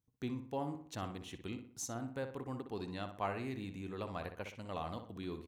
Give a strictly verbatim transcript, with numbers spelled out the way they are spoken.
ping pong ചാമ്പ്യൻഷിപ്പിൽ sandpaper കൊണ്ട് പൊതിഞ്ഞ പഴയ രീതിയിലുള്ള മരക്കഷണങ്ങളാണ് ഉപയോഗി